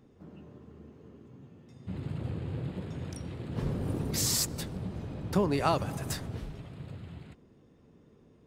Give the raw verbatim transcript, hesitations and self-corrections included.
Psst. Tony arbeitet.